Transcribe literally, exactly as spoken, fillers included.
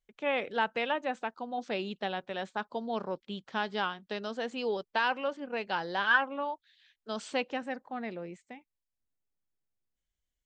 que la tela ya está como feíta, la tela está como rotica ya. Entonces no sé si botarlo, si regalarlo, no sé qué hacer con él, ¿oíste?